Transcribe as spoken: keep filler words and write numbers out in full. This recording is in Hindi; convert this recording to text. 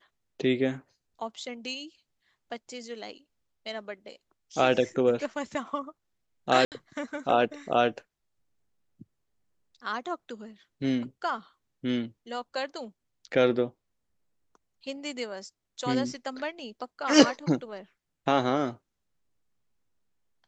ठीक है। ऑप्शन डी पच्चीस जुलाई मेरा बर्थडे। आठ अक्टूबर। तो बताओ। आठ आठ आठ आठ अक्टूबर। हम्म पक्का? हम्म लॉक कर दूं? कर दो। हिंदी दिवस चौदह सितंबर नहीं, पक्का आठ अक्टूबर? हाँ हाँ।